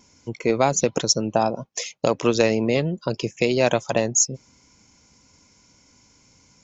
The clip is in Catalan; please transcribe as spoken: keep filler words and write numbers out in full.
en què va ser presentada i el procediment a què feia referència.